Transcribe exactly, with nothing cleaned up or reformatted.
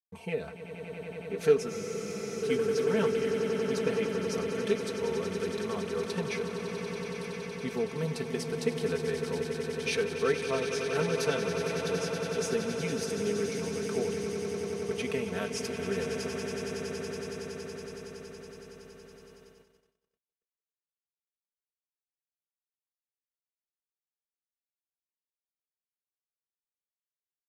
Here, it feels as if humans around you, whose behaviour is unpredictable and they demand your attention. We've augmented this particular vehicle to show the brake lights and the turn indicators as they were used in the original recording, which again adds to the realism.